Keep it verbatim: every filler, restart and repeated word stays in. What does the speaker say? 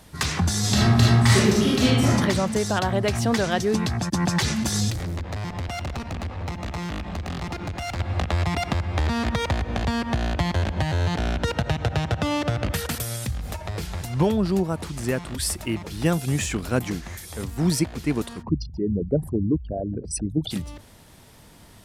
Présenté par la rédaction de Radio U. Bonjour à toutes et à tous et bienvenue sur Radio U. Vous écoutez votre quotidienne d'infos locales, c'est vous qui le dites.